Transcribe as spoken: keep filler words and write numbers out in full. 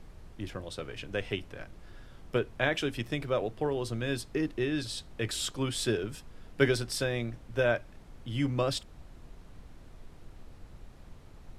eternal salvation. They hate that. But actually, if you think about what pluralism is, it is exclusive, because it's saying that you must